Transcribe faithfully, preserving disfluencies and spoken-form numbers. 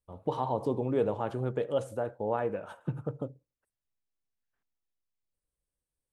呃、不好好做攻略的话，就会被饿死在国外的。